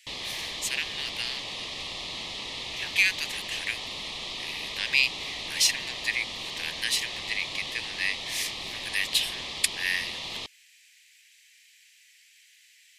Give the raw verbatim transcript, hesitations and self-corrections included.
사람마다 향기가 또 다 다르고 땀이 나시는 분들이 있고 또 안 나시는 분들이 있기 때문에 근데 참